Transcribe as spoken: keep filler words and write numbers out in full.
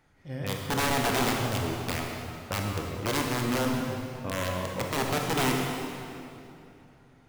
예, 그런 말을 하고 있다라는 거죠. 예를 들면 어, 어떤 것들이